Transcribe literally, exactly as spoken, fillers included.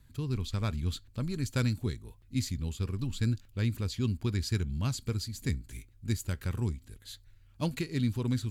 Todos los salarios también están en juego, y si no se reducen, la inflación puede ser más persistente, destaca Reuters. Aunque el informe